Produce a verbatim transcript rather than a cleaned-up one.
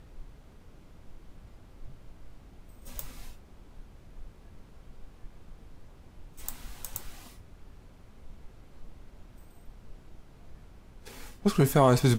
Je pense que je vais faire une espèce de